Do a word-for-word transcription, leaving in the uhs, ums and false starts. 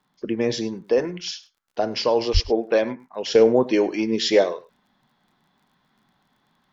Als primers intents, tan sols escoltem el seu motiu inicial.